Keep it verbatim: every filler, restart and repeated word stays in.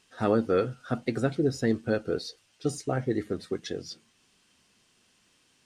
However, have exactly the same purpose, just slightly different switches.